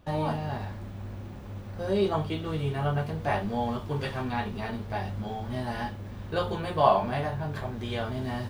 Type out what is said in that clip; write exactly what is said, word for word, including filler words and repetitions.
ใช่เฮ้ยลองคิดดูดีนะเรานัดกันแปดโมงแล้วคุณไปทำงานอีกงานหนึ่งแปดโมงเนี่ยนะแล้วคุณไม่บอกแม้กระทั่งคำเดียวเนี่ยนะ